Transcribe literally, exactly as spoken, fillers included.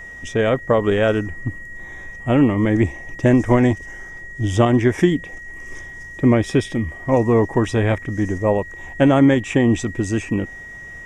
Say I've probably added, I don't know, maybe ten, twenty Zanja feet to my system, although of course they have to be developed. And I may change the position